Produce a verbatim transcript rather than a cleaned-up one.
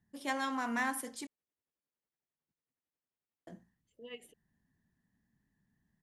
Porque ela é uma massa tipo.